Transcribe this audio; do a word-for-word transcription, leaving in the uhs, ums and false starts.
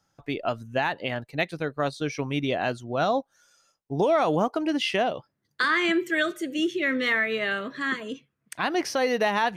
copy of that and connect with her across social media as well. Laura, welcome to the show. I am thrilled to be here, Mario. Hi. I'm excited to have